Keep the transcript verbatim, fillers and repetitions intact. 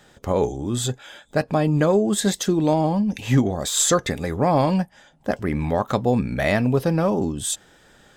Suppose that my nose is too long, you are certainly wrong, that remarkable man with a nose.